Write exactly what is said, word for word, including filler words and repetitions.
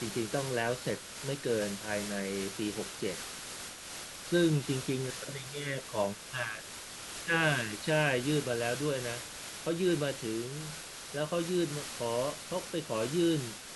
จริงๆต้องแล้วเสร็จไม่เกินภายในปีหกเจ็ดซึ่งจริงๆในแง่ของงานใช่ใช่ยื่นมาแล้วด้วยนะเขายื่นมาถึงแล้วเขายื่นมาขอเขาไปขอยื่น